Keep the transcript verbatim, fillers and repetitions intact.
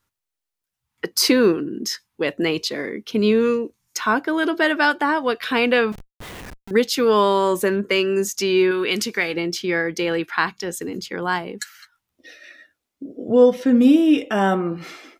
attuned with nature. Can you talk a little bit about that? What kind of rituals and things do you integrate into your daily practice and into your life? Well, for me, um,